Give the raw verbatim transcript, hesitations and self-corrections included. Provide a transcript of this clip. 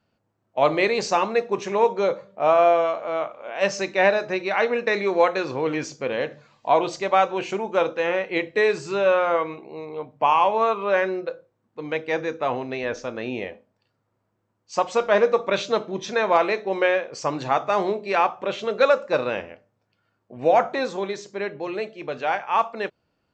और मेरे सामने कुछ लोग अ अ, ऐसे कह रहे थे कि I will tell you what is Holi spirit, और उसके बाद वो शुरू करते हैं it is a, power and, तो मैं कह देता हूं नहीं, ऐसा नहीं है। सबसे पहले तो प्रश्न पूछने वाले को मैं समझाता हूं कि आप प्रश्न गलत कर रहे हैं। व्हाट इज होली स्पिरिट बोलने की बजाय आपने